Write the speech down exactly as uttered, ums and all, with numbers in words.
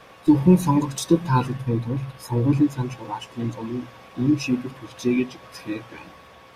Зөвхөн сонгогчдод таалагдахын тулд сонгуулийн санал хугаалтын өмнө ийм шийдвэрт хүрчээ гэж үзэхээр байна.